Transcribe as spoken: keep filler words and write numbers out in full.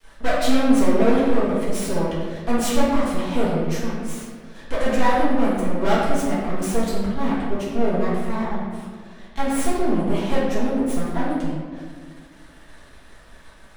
But Gianzo laid hold of his sword and struck off a head in trance. But the dragon went and rubbed his neck on a certain plant which grew not far off, and suddenly the head drew itself out again.